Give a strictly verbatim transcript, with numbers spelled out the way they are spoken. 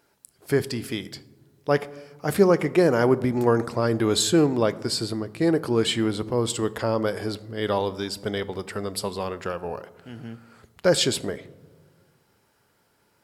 fifty feet. Like, I feel like, again, I would be more inclined to assume, like, this is a mechanical issue as opposed to a comet has made all of these, been able to turn themselves on and drive away. Mm-hmm. That's just me.